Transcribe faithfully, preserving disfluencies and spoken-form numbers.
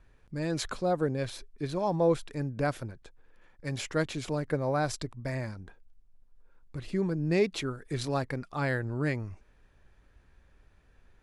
Man's cleverness is almost indefinite and stretches like an elastic band, but human nature is like an iron ring.